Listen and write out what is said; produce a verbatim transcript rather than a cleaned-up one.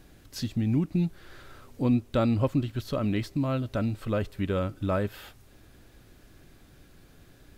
zig Minuten und dann hoffentlich bis zu einem nächsten Mal, dann vielleicht wieder live